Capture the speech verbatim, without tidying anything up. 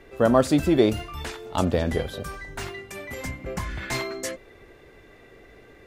For M R C T V, I'm Dan Joseph.